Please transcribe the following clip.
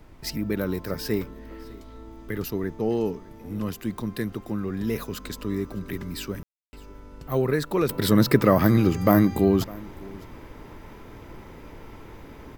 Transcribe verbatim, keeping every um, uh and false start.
sirve la letra C, pero sobre todo no estoy contento con lo lejos que estoy de cumplir mi sueño. Aborrezco a las personas que trabajan en los bancos,